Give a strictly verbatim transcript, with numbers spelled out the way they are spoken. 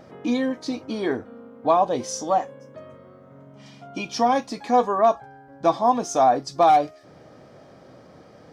ear to ear while they slept. He tried to cover up the homicides by